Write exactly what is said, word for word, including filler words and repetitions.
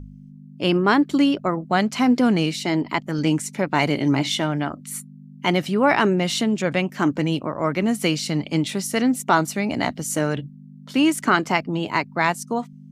a monthly or one-time donation at the links provided in my show notes. And if you are a mission-driven company or organization interested in sponsoring an episode, please contact me at gradschool